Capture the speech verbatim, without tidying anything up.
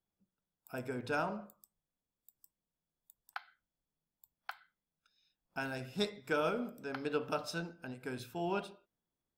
I go down and I hit go, the middle button, and it goes forward.